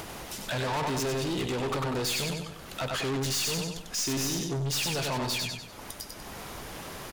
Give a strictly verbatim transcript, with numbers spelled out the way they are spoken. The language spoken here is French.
Elle rend des avis et des recommandations après audition, saisie ou mission d'information.